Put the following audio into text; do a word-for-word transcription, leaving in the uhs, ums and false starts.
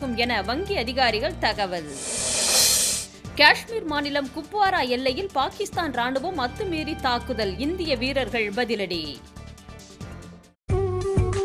என வங்கி அதிகாரிகள் தகவல். காஷ்மீர் மாநிலம் குப்வாரா எல்லையில் பாகிஸ்தான் ராணுவம் அத்துமீறி தாக்குதல், இந்திய வீரர்கள் பதிலடி.